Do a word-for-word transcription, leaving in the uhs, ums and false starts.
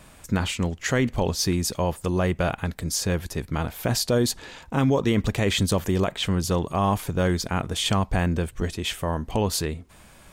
national trade policies of the Labour and Conservative manifestos, and what the implications of the election result are for those at the sharp end of British foreign policy.